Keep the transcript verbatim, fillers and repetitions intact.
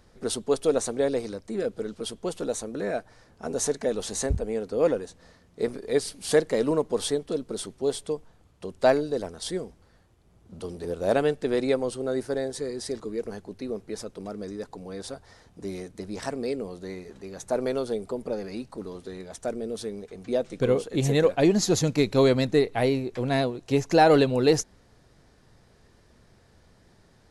presupuesto de la Asamblea Legislativa, pero el presupuesto de la Asamblea anda cerca de los sesenta millones de dólares. Es, es cerca del uno por ciento del presupuesto total de la nación. Donde verdaderamente veríamos una diferencia es si el gobierno ejecutivo empieza a tomar medidas como esa, de, de viajar menos, de, de gastar menos en compra de vehículos, de gastar menos en, en viáticos, Pero, etcétera. Ingeniero, hay una situación que, que obviamente hay una que es claro, le molesta.